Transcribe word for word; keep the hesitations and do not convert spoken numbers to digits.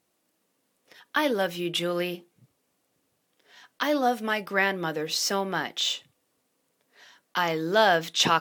I love you, Julie. I love my grandmother so much. I love chocolate.